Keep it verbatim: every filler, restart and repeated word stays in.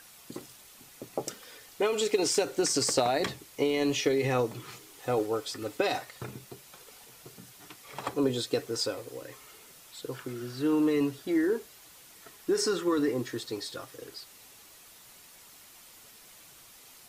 Now I'm just going to set this aside and show you how, how it works in the back. Let me just get this out of the way. So if we zoom in here, this is where the interesting stuff is.